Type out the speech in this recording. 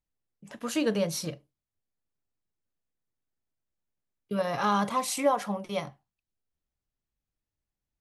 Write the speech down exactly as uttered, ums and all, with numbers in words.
它不是一个电器。对啊，它需要充电。